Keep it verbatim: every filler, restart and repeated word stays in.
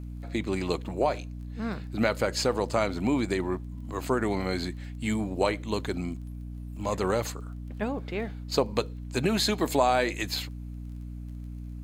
people he looked white. Mm. As a matter of fact, several times in the movie they re- refer to him as "you white-looking mother effer." Oh dear. So, but the new Superfly, it's